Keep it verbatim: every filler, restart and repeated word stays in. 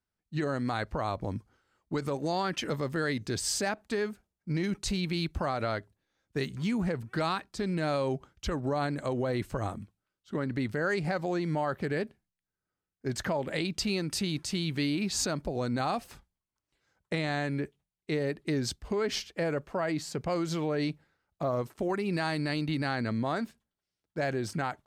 you're in my problem, with the launch of a very deceptive new T V product that you have got to know to run away from. It's going to be very heavily marketed. It's called A T and T T V, simple enough. And it is pushed at a price supposedly of forty-nine ninety-nine a month. That is not